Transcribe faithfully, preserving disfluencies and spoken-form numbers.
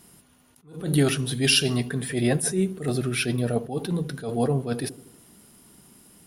Мы поддерживаем завершение Конференции по разоружению работы над договором в этой сфере.